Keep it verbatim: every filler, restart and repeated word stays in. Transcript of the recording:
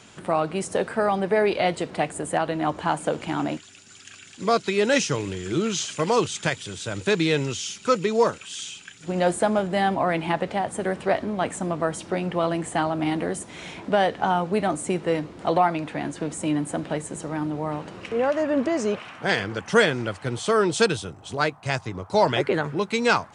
Frog used to occur on the very edge of Texas out in El Paso County. But the initial news for most Texas amphibians could be worse. We know some of them are in habitats that are threatened, like some of our spring-dwelling salamanders, but uh, we don't see the alarming trends we've seen in some places around the world. You know, they've been busy. And the trend of concerned citizens like Kathy McCormick looking out